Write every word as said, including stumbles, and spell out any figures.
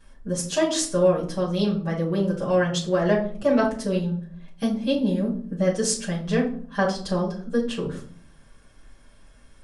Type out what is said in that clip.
The strange story told him by the winged orange dweller came back to him, and he knew that the stranger had told the truth.